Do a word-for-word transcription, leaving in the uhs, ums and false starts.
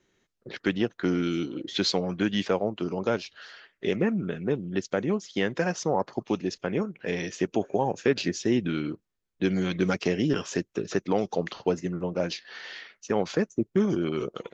Je peux dire que ce sont deux différents de langages. Et même, même l'espagnol, ce qui est intéressant à propos de l'espagnol, et c'est pourquoi, en fait, j'essaie de, de me, de m'acquérir cette, cette langue comme troisième langage. C'est en fait, c'est que, euh,